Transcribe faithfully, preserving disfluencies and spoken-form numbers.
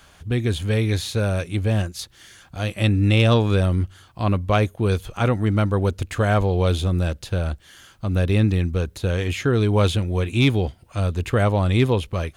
biggest Vegas uh, events uh, and nail them on a bike with, I don't remember what the travel was on that uh, on that Indian, but uh, it surely wasn't what Evil, uh, the travel on Evil's bike.